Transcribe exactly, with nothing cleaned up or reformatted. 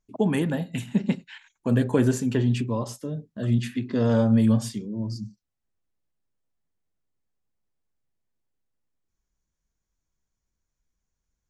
comer, né? Quando é coisa assim que a gente gosta, a gente fica meio ansioso.